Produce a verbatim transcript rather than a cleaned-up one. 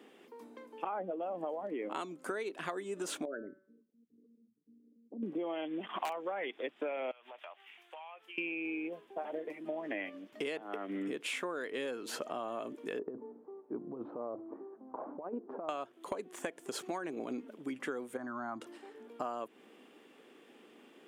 Hi, hello, how are you? I'm great. How are you this morning? I'm doing all right. It's a like a foggy Saturday morning. It um, it sure is. Uh, it, it was uh, quite uh, quite thick this morning when we drove in around uh,